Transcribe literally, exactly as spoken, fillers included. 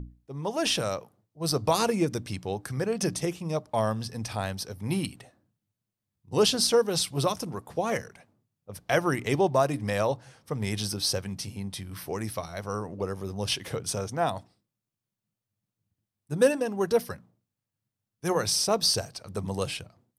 The militia was a body of the people committed to taking up arms in times of need. Militia service was often required of every able-bodied male from the ages of seventeen to forty-five, or whatever the militia code says now. The Minutemen were different. They were a subset of the militia,